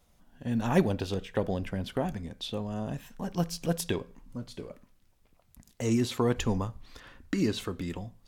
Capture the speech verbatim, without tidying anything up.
And I went to such trouble in transcribing it, so uh, I th- let, let's let's do it. Let's do it. A is for Attuma, B is for beetle,